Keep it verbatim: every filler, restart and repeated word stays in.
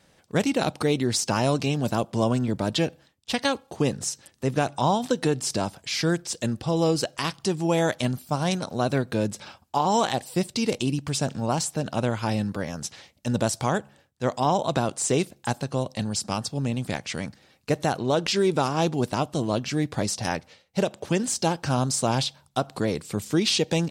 Ready to upgrade your style game without blowing your budget? Check out Quince. They've got all the good stuff, shirts and polos, activewear, and fine leather goods, all at fifty to eighty percent less than other high-end brands. And the best part? They're all about safe, ethical, and responsible manufacturing. Get that luxury vibe without the luxury price tag. Hit up quince.com slash upgrade for free shipping